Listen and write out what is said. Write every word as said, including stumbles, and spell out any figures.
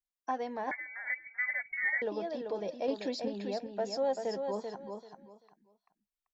Además, el logotipo de A tres Media pasó a ser Gotham.